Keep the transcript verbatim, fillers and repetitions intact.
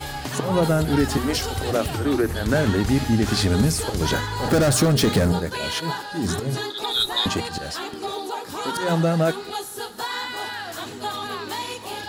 Sonradan üretilmiş fotoğrafları üretenlerle bir iletişimimiz olacak. Operasyon çekenlere karşı biz de çekeceğiz. Öte yandan hak